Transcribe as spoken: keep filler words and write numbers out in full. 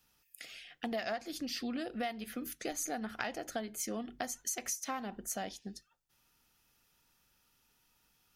An der örtlichen Schule werden die Fünftklässler nach alter Tradition als Sextaner bezeichnet.